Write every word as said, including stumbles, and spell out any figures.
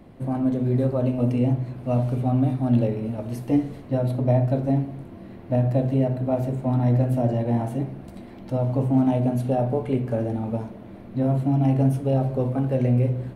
Phone में जो video calling होती है वो आपके फ़ोन में होने लगेगी। आप देखते हैं जब आप इसको बैक करते हैं, बैक करते ही आपके पास एक फ़ोन आइकन्स आ जाएगा यहाँ से। तो आपको फ़ोन आइकन्स पे आपको क्लिक कर देना होगा। जब आप फ़ोन आइकन्स पे आपको ओपन कर लेंगे